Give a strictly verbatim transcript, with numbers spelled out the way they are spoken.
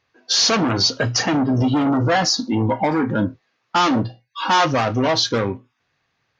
Summers attended the University of Oregon and Harvard Law School.